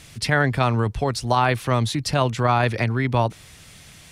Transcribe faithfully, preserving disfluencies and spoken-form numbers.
Tarancon reports live from Sutel Drive and Ribault.